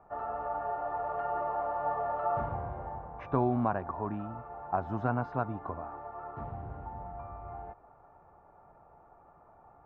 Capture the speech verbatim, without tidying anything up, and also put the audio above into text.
Čtou Marek Holý a Zuzana Slavíková.